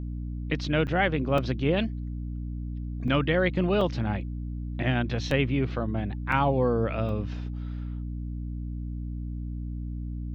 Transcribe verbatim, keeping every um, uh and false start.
It's no driving gloves again. No Derek and Will tonight. And to save you from an hour of